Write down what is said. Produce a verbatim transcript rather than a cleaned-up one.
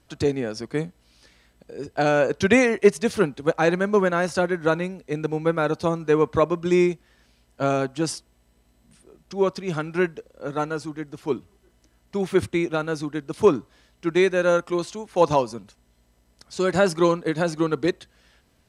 to ten years, okay? Uh, today, it's different. I remember when I started running in the Mumbai Marathon, there were probably uh, just two or three hundred runners who did the full. two hundred fifty runners who did the full. Today, there are close to four thousand. So it has grown, it has grown a bit.